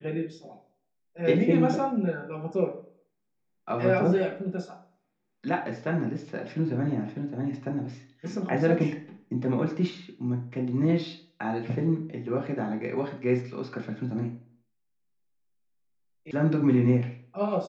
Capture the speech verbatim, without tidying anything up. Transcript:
غريب الصراحه. آه ايه نيجي الفيلم ده؟ مثلا لافاتار. آه، افاتار. قصدي ألفين وتسعة. لا استنى، لسه ألفين وثمانية، ألفين وثمانية استنى بس. لسه ما عايز اقول لك، انت خلصتش. انت ما قلتش وما اتكلمناش على الفيلم اللي واخد على جا... واخد جائزة الأوسكار في ألفين وثمانية، ايه؟ سلام دوج مليونير. اه